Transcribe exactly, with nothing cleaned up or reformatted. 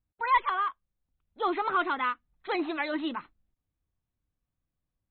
不要吵了，有什么好吵的？专心玩游戏吧。